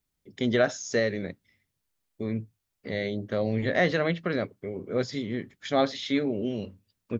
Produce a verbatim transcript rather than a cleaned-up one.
Quem dirá série, né? Eu- é, então, ge- é, geralmente, por exemplo, eu, eu, assisti, eu costumava assistir um, um